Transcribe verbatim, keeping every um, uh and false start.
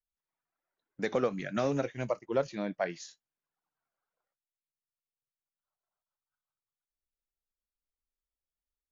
De Colombia, no de una región en particular, sino del país.